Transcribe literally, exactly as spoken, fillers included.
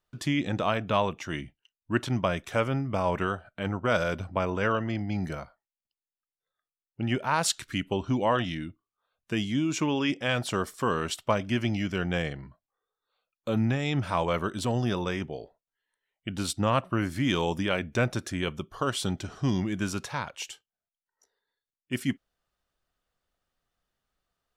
and Idolatry, written by Kevin Bowder and read by Laramie Minga. When you ask people who are you, they usually answer first by giving you their name. A name, however, is only a label. It does not reveal the identity of the person to whom it is attached. If you